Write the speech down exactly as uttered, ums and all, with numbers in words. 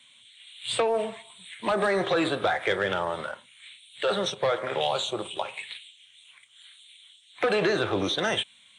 So my brain plays it back every now and then. Doesn't surprise me at all. I sort of like it. But it is a hallucination.